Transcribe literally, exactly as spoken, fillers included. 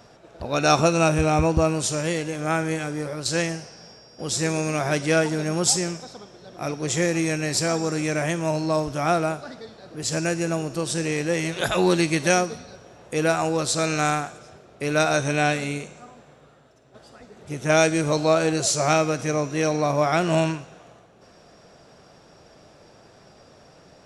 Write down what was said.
وقد أخذنا فيما مضى من صحيح الإمام أبي حسين مسلم بن حجاج بن مسلم القشيري النيسابوري رحمه الله تعالى بسندنا متصل إليه من أول كتاب إلى أن وصلنا إلى أثناء كتاب فضائل الصحابة رضي الله عنهم.